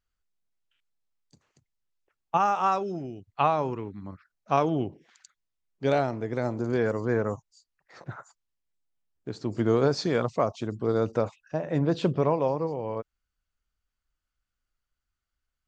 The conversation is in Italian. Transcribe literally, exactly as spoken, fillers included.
A- AU, Aurum, A U, grande, grande, vero, vero. Che stupido. Eh sì, era facile poi in realtà. Eh, e invece però l'oro